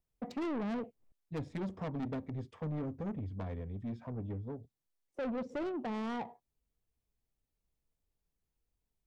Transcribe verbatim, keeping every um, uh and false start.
True, right? Yes, he was probably back in his twenties or thirties by then, if he's one hundred years old. So you're saying that